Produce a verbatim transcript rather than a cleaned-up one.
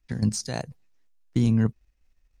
instead, being